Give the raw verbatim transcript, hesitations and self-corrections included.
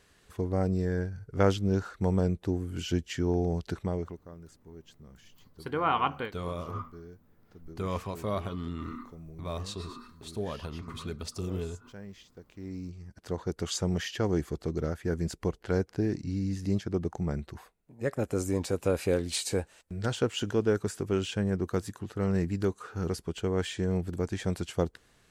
ważnych momentów w życiu tych małych lokalnych społeczności. Så det var ret det var, det var fra før han var så stor, at han kunne slippe afsted med det. Część takiej trochę tożsamościowej fotografii, a więc portrety i zdjęcia do dokumentów. Jak na te zdjęcia trafialiście? Nasza przygoda jako Stowarzyszenie Edukacji Kulturalnej Widok rozpoczęła się w dwa tysiące czwartym